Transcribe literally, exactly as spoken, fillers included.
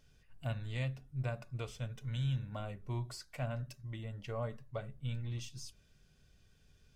And yet that doesn't mean my books can't be enjoyed by English speakers.